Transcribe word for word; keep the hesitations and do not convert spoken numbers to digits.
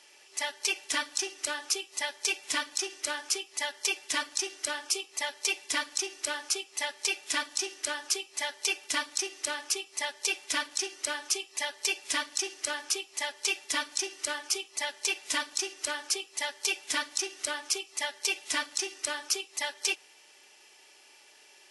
Tock tick tock tick tock tick tock tick tock tick tock tick tock tick tock tick tock tick tock tick tock tick tock tick tock tick tock tick tock tick tock tick tock tick tock tick tock tick tock tick tock tick tock tick tock tick tock tick tock tick tock tick tock tick tock tick tock tick tock tick tock tick tock tick tock tick tock tick tock tick tock tick tock tick tock tick